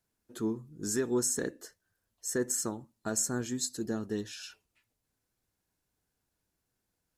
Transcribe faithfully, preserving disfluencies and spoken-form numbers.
zéro sept, sept cents à Saint-Just-d'Ardèche